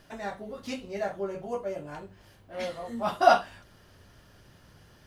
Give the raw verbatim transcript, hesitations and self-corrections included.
เนี่ยกูก็คิดอย่างนี้แหละกูเลยพูดไปอย่างนั้นเออเขา